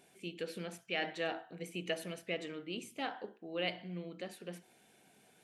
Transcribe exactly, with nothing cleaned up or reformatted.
Vestito su una spiaggia, vestita su una spiaggia nudista oppure nuda sulla spiaggia?